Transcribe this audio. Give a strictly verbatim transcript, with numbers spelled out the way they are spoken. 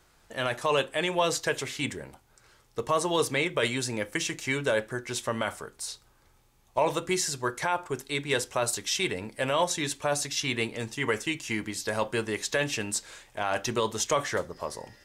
and I call it Eniwa's Tetrahedron. The puzzle was made by using a Fisher cube that I purchased from Mefferts. All of the pieces were capped with A B S plastic sheeting, and I also used plastic sheeting in three by three cubies to help build the extensions uh, to build the structure of the puzzle.